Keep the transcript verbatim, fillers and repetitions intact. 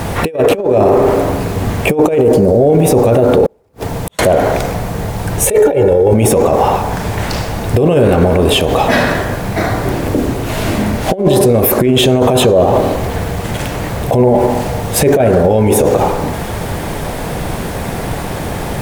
では今日が教会歴の大晦日だとしたら、世界の大晦日はどのようなものでしょうか。本日の福音書の箇所はこの世界の大晦日、